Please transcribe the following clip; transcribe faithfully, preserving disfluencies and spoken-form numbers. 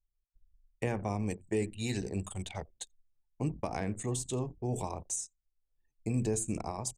Er war mit Vergil in Kontakt und beeinflusste Horaz, in dessen Ars